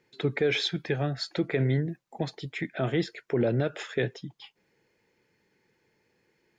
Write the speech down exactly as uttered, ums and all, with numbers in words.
Le stockage souterrain Stockamine constitue un risque pour la nappe phréatique.